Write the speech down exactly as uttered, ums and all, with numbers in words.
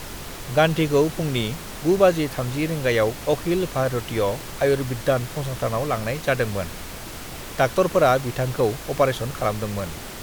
गांधीखौ फुंनि गु बाजि थामजि रिंगायाव अखिल भारतीय आयुर्बिज्ञान फसंथानाव लांनाय जादोंमोन। डाक्टरफोरा बिथांखौ अपारेसन खालामदोंमोन।